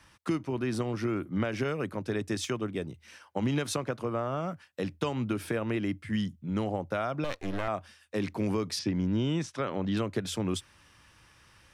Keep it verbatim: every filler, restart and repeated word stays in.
que pour des enjeux majeurs et quand elle était sûre de le gagner. En dix-neuf cent quatre-vingt-un, elle tente de fermer les puits non rentables et là, elle convoque ses ministres en disant quelles sont nos